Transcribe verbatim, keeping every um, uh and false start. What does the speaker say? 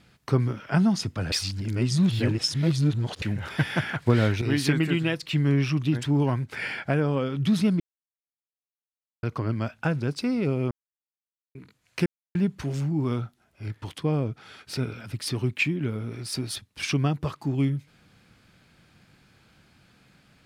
Comme ah non, c'est pas la Voilà, j'ai, oui, c'est mes lunettes qui me jouent des oui. tours. Alors, douzième quand même à dater. Euh, quel est pour vous euh, et pour toi, ce, avec ce recul, euh, ce, ce chemin parcouru?